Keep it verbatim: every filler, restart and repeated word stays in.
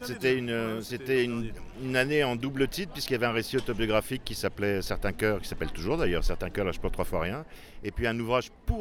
C'était une, c'était une, une année en double titre puisqu'il y avait un récit autobiographique qui s'appelait Certains cœurs, qui s'appelle toujours d'ailleurs Certains cœurs, lâche pas trois fois rien, et puis un ouvrage pour